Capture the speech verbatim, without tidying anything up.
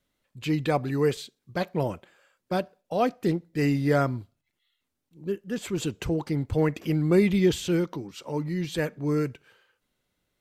G W S backline. But I think the um, th- this was a talking point in media circles. I'll use that word